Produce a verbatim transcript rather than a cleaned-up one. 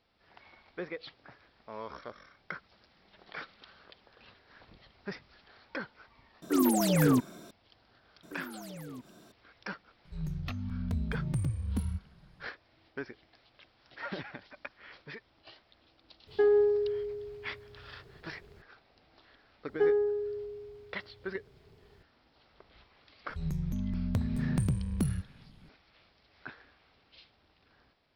Biscuit. Oh. Go. Go. Go. Go. Biscuit. Biscuit. Biscuit. Look, Biscuit. Catch, Biscuit.